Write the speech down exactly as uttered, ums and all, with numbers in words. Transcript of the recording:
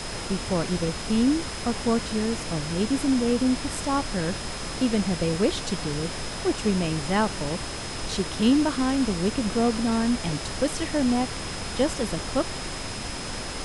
before either king or courtiers or ladies-in-waiting could stop her, even had they wished to do it, which remains doubtful. She came behind the wicked Grognon and twisted her neck just as a cook